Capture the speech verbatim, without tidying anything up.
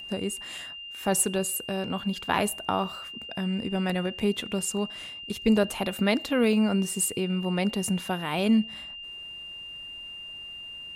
da ist. Falls du das äh, noch nicht weißt, auch ähm, über meine Webpage oder so. Ich bin dort Head of Mentoring und es ist eben, Momento ist ein Verein,